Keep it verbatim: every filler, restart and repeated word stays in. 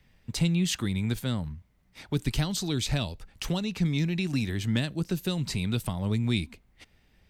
Continue screening the film. With the counselor's help, twenty community leaders met with the film team the following week.